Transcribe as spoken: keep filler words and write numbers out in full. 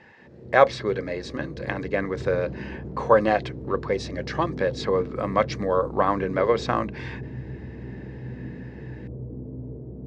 absolute amazement, and again with a cornet replacing a trumpet, so a, a much more round and mellow sound.